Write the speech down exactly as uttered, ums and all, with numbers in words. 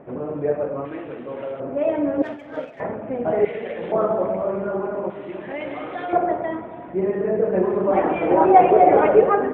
Uno envía personalmente y todo. Tiene treinta segundos para...